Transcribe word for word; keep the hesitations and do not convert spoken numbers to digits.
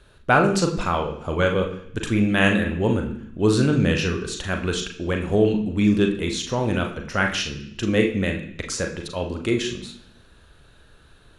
Balance of power, however, between man and woman was in a measure established when home wielded a strong enough attraction to make men accept its obligations.